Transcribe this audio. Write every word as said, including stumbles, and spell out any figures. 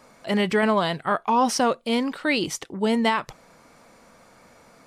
and adrenaline are also increased when that